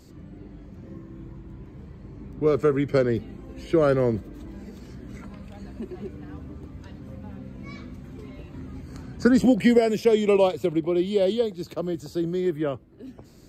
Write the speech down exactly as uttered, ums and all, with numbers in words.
Worth every penny. Shine on. So let's walk you around and show you the lights, everybody. Yeah, you ain't just come here to see me, have you?